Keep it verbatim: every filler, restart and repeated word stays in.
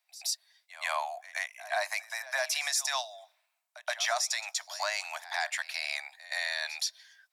you know, I think that, that team is still adjusting to playing with Patrick Kane, and